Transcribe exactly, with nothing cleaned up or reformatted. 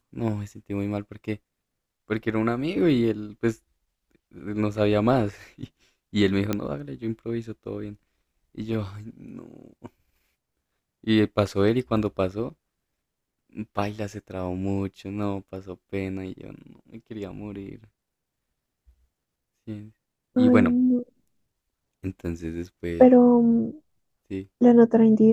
No, me sentí muy mal porque, porque era un amigo y él, pues, no sabía más. Y, y él me dijo, no, hágale, yo improviso todo bien. Y yo, ay, no. Y pasó él y cuando pasó, paila se trabó mucho, no, pasó pena y yo no me quería morir. Sí. Y Ay, bueno, no. entonces después, Pero mm, sí, la nota era